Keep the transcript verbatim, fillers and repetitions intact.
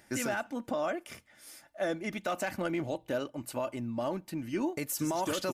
im Apple Park. Ähm, ich bin tatsächlich noch in meinem Hotel, und zwar in Mountain View. Jetzt das machst du das